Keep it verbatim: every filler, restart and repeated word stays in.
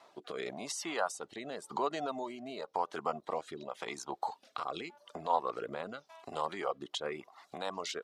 U toj emisiji, a sa trinaest godina mu i nije potreban profil na Facebooku. Ali, nova vremena, novi običaji. Ne može